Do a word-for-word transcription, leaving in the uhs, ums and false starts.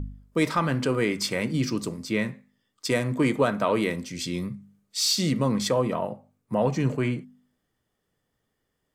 为他们这位前艺术总监兼桂冠导演举行《戏梦逍遥》毛俊辉